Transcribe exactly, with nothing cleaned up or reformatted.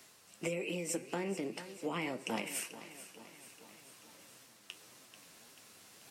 There is abundant wildlife.